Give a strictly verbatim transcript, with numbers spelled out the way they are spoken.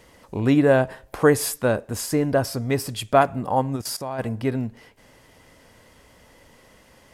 Leader, press the, the send us a message button on the side and get in